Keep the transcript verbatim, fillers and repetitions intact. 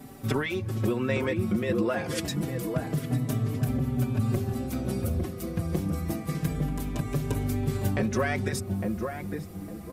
Three, we'll name it mid-left. And drag this, and drag this.